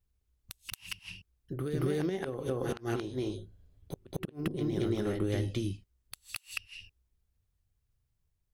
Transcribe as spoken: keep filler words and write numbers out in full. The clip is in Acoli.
Dwe me aryo man-ni otum i nino dwe adi?